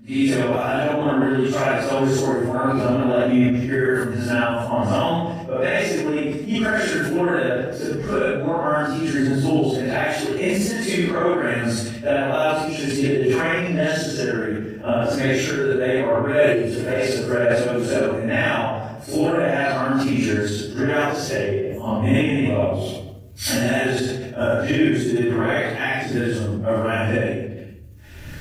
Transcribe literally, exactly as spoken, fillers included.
detail. I don't want to really try to tell the story for him, because I'm going to let you hear from his mouth on his own. But basically, he pressured Florida to put more armed teachers in schools and to actually institute programs that allow teachers to get the training necessary uh, to make sure that they are ready to face the threat as O S O. And now, Florida has armed teachers throughout the state on many, many levels. And that is uh, due to the direct activism of Ryan Petty.